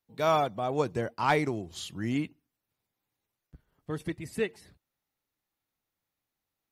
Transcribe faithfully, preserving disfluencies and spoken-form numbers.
God by what? Their idols. Read. Verse fifty-six.